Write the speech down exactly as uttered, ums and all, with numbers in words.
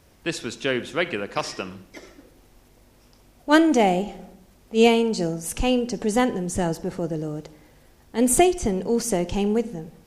This was Job's regular custom. One day, the angels came to present themselves before the Lord, and Satan also came with them.